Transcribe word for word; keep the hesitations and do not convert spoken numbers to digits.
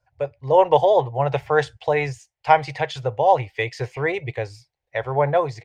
But lo and behold, one of the first plays times he touches the ball, he fakes a three because everyone knows he's